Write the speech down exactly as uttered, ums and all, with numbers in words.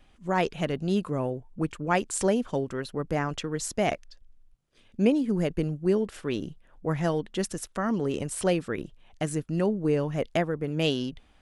Wright had a Negro which white slaveholders were bound to respect. Many who had been willed free were held just as firmly in slavery as if no will had ever been made,